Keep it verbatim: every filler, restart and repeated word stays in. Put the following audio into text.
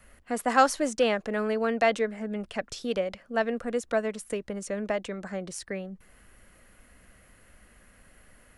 As the house was damp and only one bedroom had been kept heated, Levin put his brother to sleep in his own bedroom behind a screen.